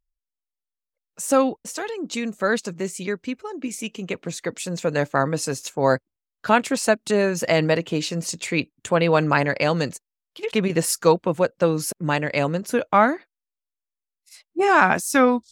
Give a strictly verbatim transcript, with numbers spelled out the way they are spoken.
So, starting June first of this year, people in B C can get prescriptions from their pharmacists for contraceptives and medications to treat twenty-one minor ailments. Can you give me the scope of what those minor ailments are? Yeah. So